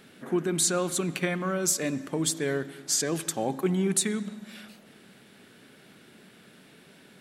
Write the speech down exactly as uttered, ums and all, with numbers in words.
record themselves on cameras and post their self-talk on YouTube.